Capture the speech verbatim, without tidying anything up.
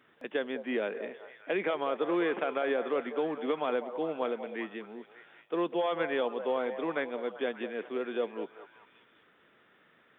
အကြံပြသိရတယ်အဲ့ဒီခါမှာသူတို့ရဲ့ဆန္ဒအရသူတို့ဒီကုန်းဒီဘက်မှာလည်းကုန်းမှာလည်းမနေခြင်းဘူးသူတို့သွားမယ်နေအောင်မသွားရင်သူတို့နိုင်ငံပဲပြန်ကျင်နေဆိုတဲ့အတွက်ကြောင့်မလို့